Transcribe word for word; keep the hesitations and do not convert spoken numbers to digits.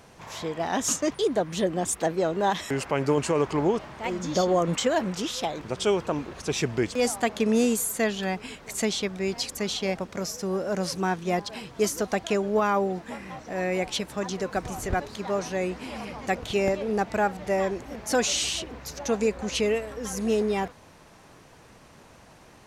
Przy raz i dobrze nastawiona. Już pani dołączyła do klubu? Tak, dzisiaj. Dołączyłam dzisiaj. Dlaczego tam chce się być? Jest takie miejsce, że chce się być, chce się po prostu rozmawiać. Jest to takie wow, jak się wchodzi do kaplicy Matki Bożej. Takie naprawdę coś w człowieku się zmienia.